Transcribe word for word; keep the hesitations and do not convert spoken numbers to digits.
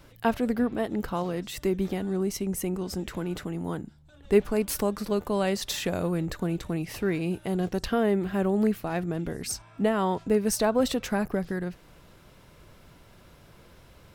After the group met in college, they began releasing singles in twenty twenty-one. They played Slug's localized show in twenty twenty-three, and at the time had only five members. Now, they've established a track record of